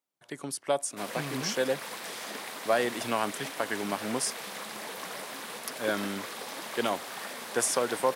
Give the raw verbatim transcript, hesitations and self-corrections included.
Praktikumsplatz, einer Praktikumsstelle, mhm. weil ich noch ein Pflichtpraktikum machen muss. Ähm, genau, das sollte vor